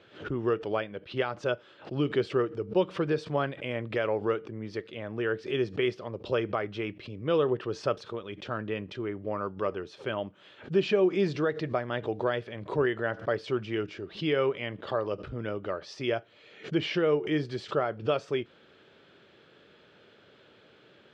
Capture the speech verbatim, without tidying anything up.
who wrote The Light in the Piazza. Lucas wrote the book for this one, and Gettle wrote the music and lyrics. It is based on the play by J P Miller, which was subsequently turned into a Warner Brothers film. The show is directed by Michael Greif and choreographed by Sergio Trujillo and Carla Puno Garcia. The show is described thusly: